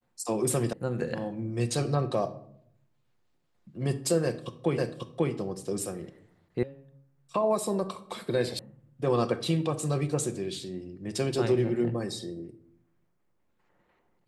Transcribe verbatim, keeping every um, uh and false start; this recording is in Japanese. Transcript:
そう、嘘みたい。あのなんで、めちゃ、なんか、めっちゃね、かっこいい、かっこいいと思ってた、宇佐美。え、顔はそんなかっこよくないし、でもなんか金髪なびかせてるし、めちゃめちゃはいドリブルうまいはいはい。し、